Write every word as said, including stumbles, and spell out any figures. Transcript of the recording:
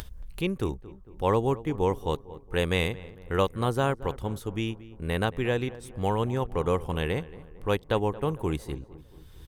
কিন্তু পৰৱৰ্তী বৰ্ষত প্ৰেমে ৰত্নাজাৰ প্ৰথম ছবি নেনাপীৰালীত স্মৰণীয় প্ৰদৰ্শনেৰে প্ৰত্যাৱৰ্তন কৰিছিল।